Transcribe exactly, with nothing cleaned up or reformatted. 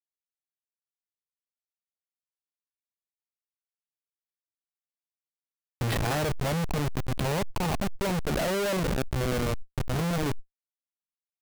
مش عارف، ممكن تتوقع اصلا في الاول